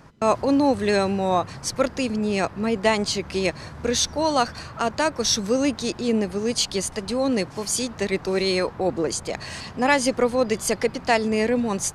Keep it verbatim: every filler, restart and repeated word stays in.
Оновлюємо спортивні майданчики при школах, а також великі і невеличкі стадіони по всій території області. Наразі проводиться капітальний ремонт